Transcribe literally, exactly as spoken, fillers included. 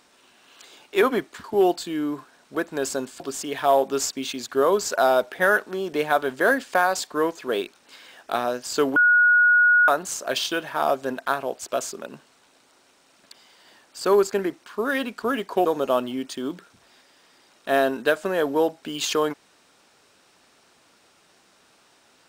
It would be cool to witness and to see how this species grows. Uh, apparently they have a very fast growth rate. Uh, so within months I should have an adult specimen. So it's going to be pretty, pretty cool to film it on YouTube. And definitely I will be showing